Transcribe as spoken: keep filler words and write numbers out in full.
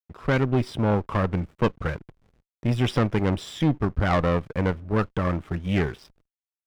incredibly small carbon footprint. These are something I'm super proud of and have worked on for years.